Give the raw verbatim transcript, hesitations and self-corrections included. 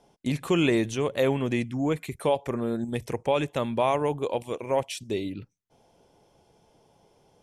Il collegio è uno dei due che coprono il Metropolitan Borough of Rochdale.